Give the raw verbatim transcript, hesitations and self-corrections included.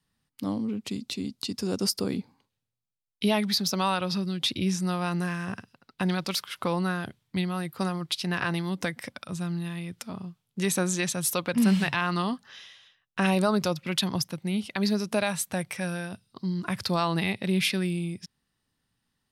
No, že či, či, či to za to stojí. Ja, ak by som sa mala rozhodnúť, či ísť znova na animatorskú školu, na minimálne konám určite na animu, tak za mňa je to desať z desať, sto percent áno. A aj veľmi to odporúčam ostatných. A my sme to teraz tak um, aktuálne riešili